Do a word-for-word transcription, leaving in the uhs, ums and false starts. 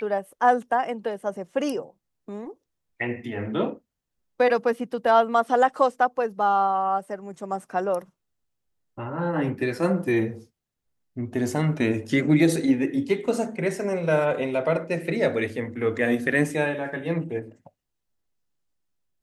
temperatura es alta, entonces hace frío. ¿Mm? Entiendo. Pero pues si tú te vas más a la costa, pues va a hacer mucho más calor. Ah, interesante. Interesante. Qué curioso. ¿Y, de- y qué cosas crecen en la, en la parte fría, por ejemplo, que a diferencia de la caliente?